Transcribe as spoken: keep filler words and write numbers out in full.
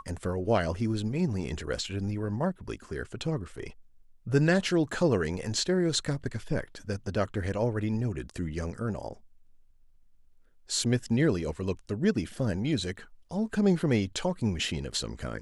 and for a while he was mainly interested in the remarkably clear photography, the natural coloring and stereoscopic effect that the doctor had already noted through young Ernol. Smith nearly overlooked the really fine music, all coming from a talking machine of some kind.